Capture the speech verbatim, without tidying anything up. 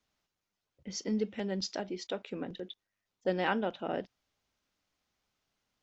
As independent studies documented, the Neanderthals